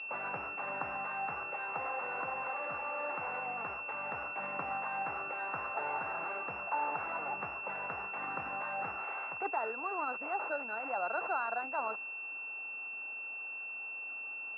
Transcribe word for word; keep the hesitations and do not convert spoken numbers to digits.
¿Qué tal? Muy buenos días, soy Noelia Barroso, arrancamos.